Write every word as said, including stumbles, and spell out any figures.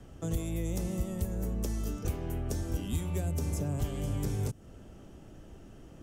money in, you got the time.